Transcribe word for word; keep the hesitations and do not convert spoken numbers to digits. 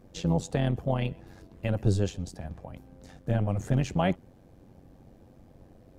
standpoint and a position standpoint. Then I'm going to finish my